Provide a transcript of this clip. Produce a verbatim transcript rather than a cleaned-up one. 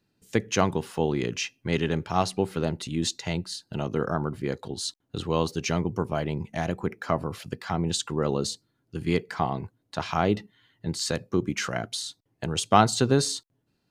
Thick jungle foliage made it impossible for them to use tanks and other armored vehicles, as well as the jungle providing adequate cover for the communist guerrillas, the Viet Cong, to hide and set booby traps. In response to this,